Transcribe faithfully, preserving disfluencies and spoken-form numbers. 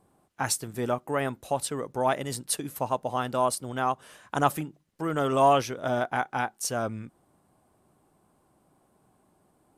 Aston Villa. Graham Potter at Brighton isn't too far behind Arsenal now. And I think Bruno Lage uh, at, at um,